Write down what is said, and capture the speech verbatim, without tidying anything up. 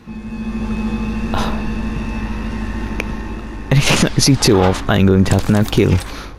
Anything I see two of, I'm going to have to now kill.